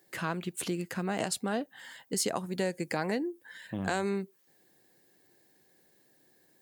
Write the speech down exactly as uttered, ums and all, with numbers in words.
kam die Pflegekammer erstmal, ist ja auch wieder gegangen. Mhm. Ähm,